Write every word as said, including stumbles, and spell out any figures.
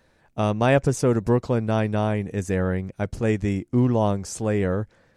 Uh, my episode of Brooklyn Nine-Nine is airing. I play the Oolong Slayer,